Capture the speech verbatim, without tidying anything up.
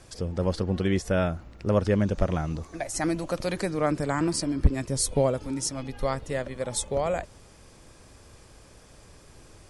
dal vostro punto di vista lavorativamente parlando? Beh, siamo educatori che durante l'anno siamo impegnati a scuola, quindi siamo abituati a vivere a scuola.